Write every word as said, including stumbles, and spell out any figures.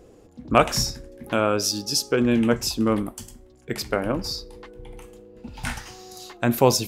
Max, uh, the display name maximum experience. And for the